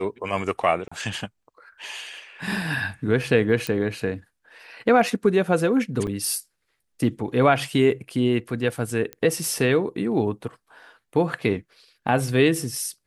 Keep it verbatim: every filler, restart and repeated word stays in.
o, o nome do quadro. Gostei, gostei, gostei. Eu acho que podia fazer os dois. Tipo, eu acho que, que podia fazer esse seu e o outro. Por quê? Às vezes.